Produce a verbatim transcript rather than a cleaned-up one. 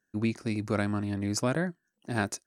weekly Burai Mania newsletter at